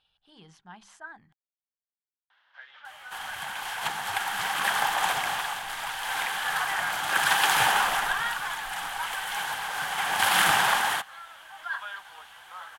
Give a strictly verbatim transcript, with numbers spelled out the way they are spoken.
He is my son.